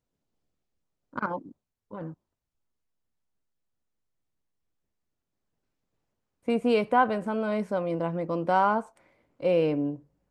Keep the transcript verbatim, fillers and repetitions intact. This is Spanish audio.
Ah, bueno. Sí, sí, estaba pensando eso mientras me contabas.